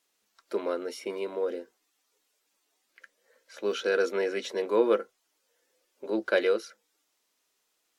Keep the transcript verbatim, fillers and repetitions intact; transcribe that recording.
туманно-синее море. Слушая разноязычный говор, гул колес,